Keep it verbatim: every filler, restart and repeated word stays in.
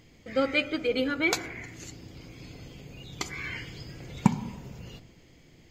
ধুতে একটু দেরি হবে।